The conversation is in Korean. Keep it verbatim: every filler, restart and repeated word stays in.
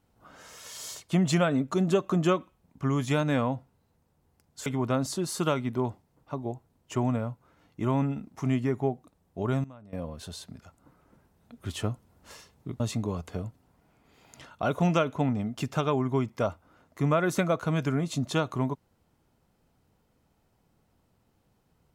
김진아님, 끈적끈적 블루지하네요. 쓰기보단 쓸쓸하기도 하고 좋으네요. 이런 분위기의 곡 오랜만이에요. 썼습니다. 그렇죠? 하신 것 같아요. 알콩달콩님, 기타가 울고 있다. 그 말을 생각하며 들으니 진짜 그런 것